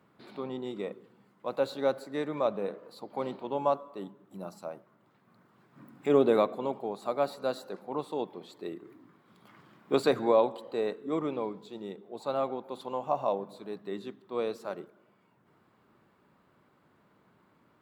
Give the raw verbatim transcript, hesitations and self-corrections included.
人に逃げ、私が告げるまでそこにとどまっていなさい。ヘロデがこの子を探し出して殺そうとしている。ヨセフは起きて夜のうちに幼子とその母を連れてエジプトへ去り、